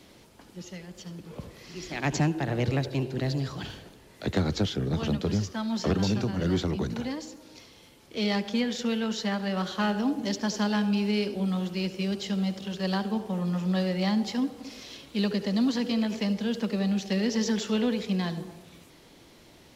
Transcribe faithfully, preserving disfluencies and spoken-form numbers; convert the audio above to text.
Ya se agachan. Y se agachan para ver las pinturas mejor. Hay que agacharse, ¿verdad, José Antonio? Pues estamos a ver, un momento, María Luisa lo cuenta. Eh, aquí el suelo se ha rebajado. Esta sala mide unos dieciocho metros de largo por unos nueve de ancho. Y lo que tenemos aquí en el centro, esto que ven ustedes, es el suelo original.